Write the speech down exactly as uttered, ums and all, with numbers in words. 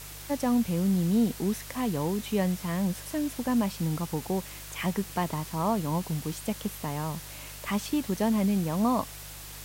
서정 배우님이 오스카 여우주연상 수상 소감하시는 거 보고 자극받아서 영어 공부 시작했어요. 다시 도전하는 영어.